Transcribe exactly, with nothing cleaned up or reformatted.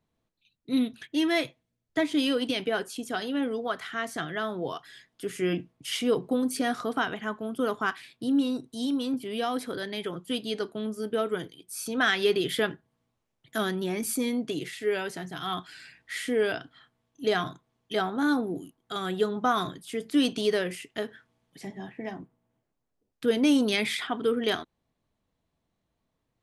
嗯，因为但是也有一点比较蹊跷，因为如果他想让我就是持有工签合法为他工作的话，移民移民局要求的那种最低的工资标准，起码也得是，呃，年薪得是我想想啊，是两两万五呃英镑是最低的是，呃，我想想是两，对，那一年是差不多是两。